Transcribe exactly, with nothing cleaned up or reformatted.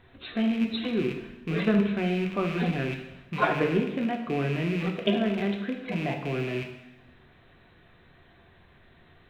twenty-two, Rhythm Training for Runners by Renita McGorman with Aaron and Kristen McGorman.